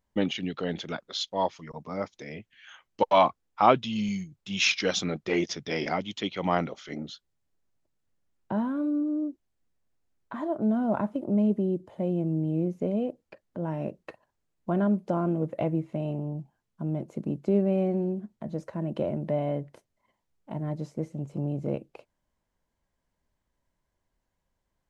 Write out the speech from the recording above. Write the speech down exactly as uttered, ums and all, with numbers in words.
mentioned you're going to like the spa for your birthday, but how do you de-stress on a day-to-day? How do you take your mind off things? Um, I don't know. I think maybe playing music, like when I'm done with everything I'm meant to be doing, I just kind of get in bed and I just listen to music.